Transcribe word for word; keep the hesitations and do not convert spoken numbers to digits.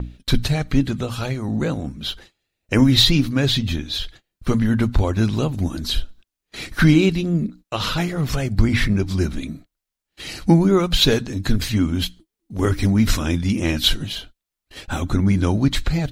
to tap into the higher realms and receive messages from your departed loved ones, creating a higher vibration of living. When we are upset and confused, where can we find the answers? How can we know which path